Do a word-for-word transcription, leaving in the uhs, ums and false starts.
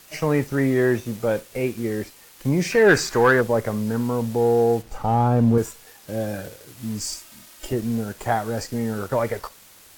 Only three years, but eight years. Can you share a story of like a memorable time with uh, these kitten or cat rescuing, or like a